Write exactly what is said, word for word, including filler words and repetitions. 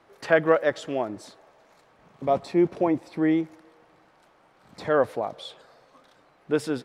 Tegra X ones, about two point three teraflops. This is